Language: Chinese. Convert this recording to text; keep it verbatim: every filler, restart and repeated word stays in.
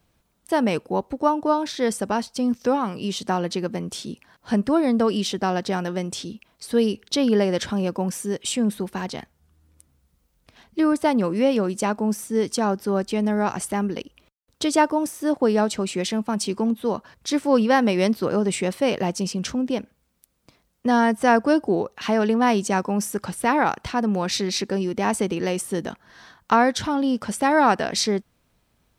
在美国，不光光是 Sebastian Thrun 意识到了这个问题，很多人都意识到了这样的问题，所以这一类的创业公司迅速发展。例如在纽约有一家公司叫做 General Assembly， 这家公司会要求学生放弃工作，支付一万美元左右的学费来进行充电。那在硅谷还有另外一家公司 Coursera， 它的模式是跟 Udacity 类似的，而创立 Coursera 的是